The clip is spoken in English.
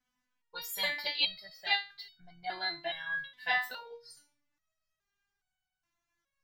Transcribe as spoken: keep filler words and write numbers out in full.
was sent to intercept Manila-bound vessels.